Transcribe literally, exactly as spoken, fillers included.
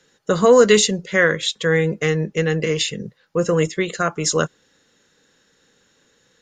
The whole edition perished during an inundation, with only three copies left.